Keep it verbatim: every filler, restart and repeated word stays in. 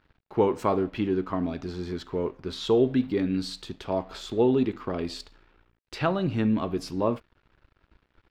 quote Father Peter the Carmelite. This is his quote. The soul begins to talk slowly to Christ, telling him of its love.